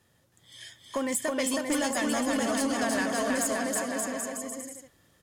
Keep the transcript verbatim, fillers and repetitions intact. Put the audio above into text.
Con esta película ganó numerosos galardones.